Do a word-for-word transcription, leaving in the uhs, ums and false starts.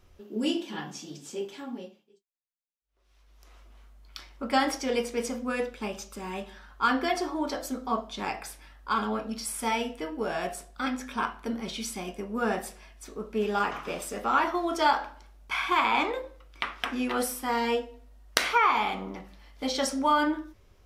We can't eat it, can we? We're going to do a little bit of wordplay today. I'm going to hold up some objects and I want you to say the words and clap them as you say the words. So it would be like this. So if I hold up pen, you will say pen. There's just one